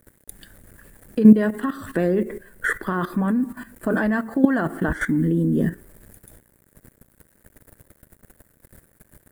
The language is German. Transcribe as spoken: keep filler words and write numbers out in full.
In der Fachwelt sprach man von einer Colaflaschenlinie.